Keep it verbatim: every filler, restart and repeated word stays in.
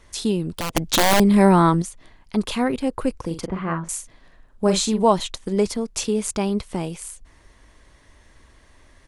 Hume gathered Jo in her arms and carried her quickly to the house, where she washed the little tear-stained face.